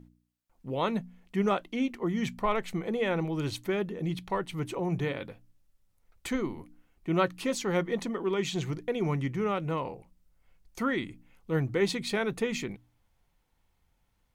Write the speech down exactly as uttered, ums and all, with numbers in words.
One, do not eat or use products from any animal that is fed and eats parts of its own dead. Two, do not kiss or have intimate relations with anyone you do not know. Three, learn basic sanitation.